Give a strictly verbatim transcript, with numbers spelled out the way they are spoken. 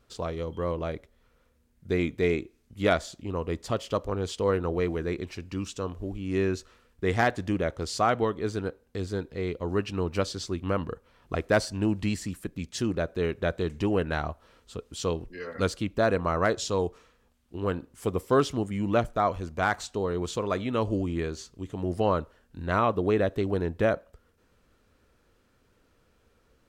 It's like, yo, bro, like they, they, yes, you know, they touched up on his story in a way where they introduced him, who he is. They had to do that because Cyborg isn't a, isn't a original Justice League member. Like that's new D C fifty-two that they're that they're doing now. So so yeah. Let's keep that in mind, right? So when for the first movie you left out his backstory, it was sort of like, you know who he is. We can move on. Now the way that they went in depth,